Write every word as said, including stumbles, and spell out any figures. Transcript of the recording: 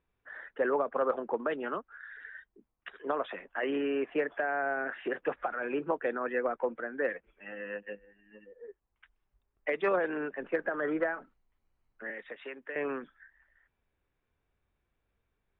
que luego apruebes un convenio, ¿no? No lo sé, hay cierta, ciertos paralelismos que no llego a comprender. Eh, ellos, en, en cierta medida, eh, se sienten